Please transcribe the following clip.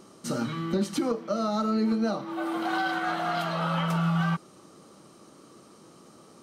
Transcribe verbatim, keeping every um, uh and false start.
There's two, uh, I don't even know.